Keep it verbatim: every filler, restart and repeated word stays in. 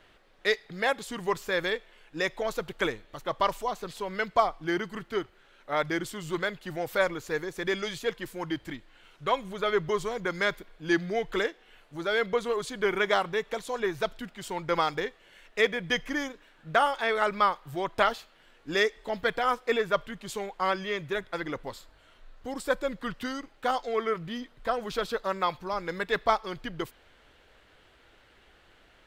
et mettre sur votre C V les concepts clés. Parce que parfois, ce ne sont même pas les recruteurs euh, des ressources humaines qui vont faire le C V, c'est des logiciels qui font des tris. Donc, vous avez besoin de mettre les mots-clés. Vous avez besoin aussi de regarder quelles sont les aptitudes qui sont demandées et de décrire dans également vos tâches les compétences et les aptitudes qui sont en lien direct avec le poste. Pour certaines cultures, quand on leur dit, quand vous cherchez un emploi, ne mettez pas un type de...